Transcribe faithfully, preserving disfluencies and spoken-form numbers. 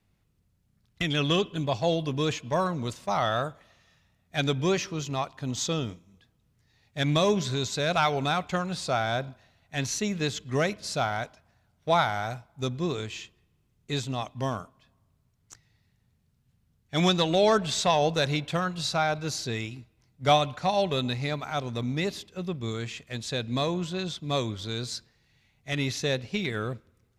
And he looked, and behold, the bush burned with fire, and the bush was not consumed. And Moses said, I will now turn aside and see this great sight, why the bush is not burnt. And when the Lord saw that he turned aside to see, God called unto him out of the midst of the bush and said, Moses, Moses. And he said, Here